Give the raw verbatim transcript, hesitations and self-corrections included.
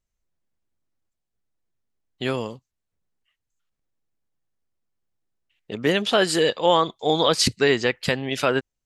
Yo. Ya benim sadece o an onu açıklayacak, kendimi ifade